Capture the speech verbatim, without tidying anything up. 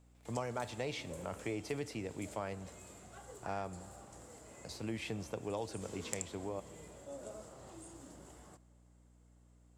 from our imagination and our creativity that we find um, solutions that will ultimately change the world.